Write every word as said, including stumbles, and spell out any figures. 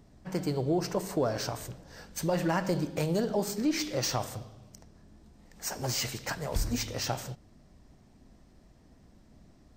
Hat er den Rohstoff vorher erschaffen? Zum Beispiel hat er die Engel aus Licht erschaffen. Da sagt man sich, wie kann er aus Licht erschaffen?